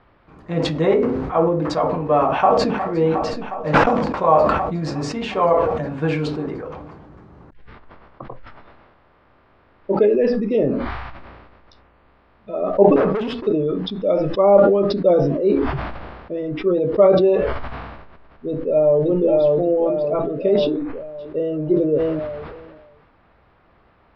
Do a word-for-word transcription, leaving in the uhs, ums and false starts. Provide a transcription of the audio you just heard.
And today I will be talking about how to create a helper clock using C Sharp and Visual Studio. Okay, let's begin. Uh, open up Visual Studio two thousand five or two thousand eight and create a project with uh, Windows Forms application and give it a